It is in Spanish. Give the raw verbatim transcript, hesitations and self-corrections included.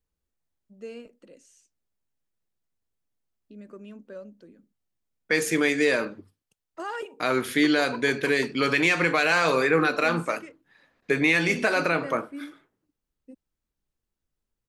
D tres. Y me comí un peón tuyo. Pésima idea. ¡Ay! Alfil a D tres. Lo tenía preparado, era una trampa. Que... Tenía lista la trampa.